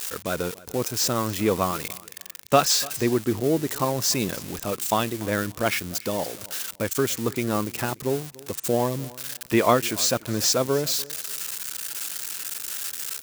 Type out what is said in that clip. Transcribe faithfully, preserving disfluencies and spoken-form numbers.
by the Porta San Giovanni. Thus, they would behold the Colosseum without finding their impressions dulled, by first looking on the Capitol, the Forum, the Arch of Septimus Severus,